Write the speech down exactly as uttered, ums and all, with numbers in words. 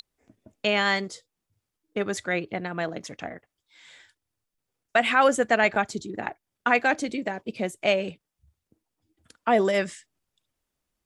and it was great. And now my legs are tired. But how is it that I got to do that? I got to do that because A, I live